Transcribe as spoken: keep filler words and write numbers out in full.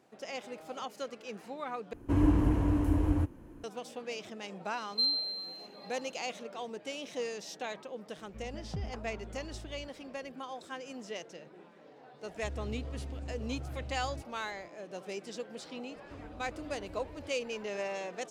Eigenlijk vanaf dat ik in Voorhout ben, dat was vanwege mijn baan, ben ik eigenlijk al meteen gestart om te gaan tennissen. En bij de tennisvereniging ben ik me al gaan inzetten. Dat werd dan niet, uh, niet verteld, maar uh, dat weten ze ook misschien niet. Maar toen ben ik ook meteen in de uh, wedstrijd.